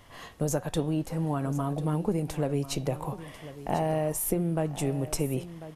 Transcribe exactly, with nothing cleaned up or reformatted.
noza katubuyitemu wano mangu mangu then tulabe ekiddako uh, Simba Jwe Mutebi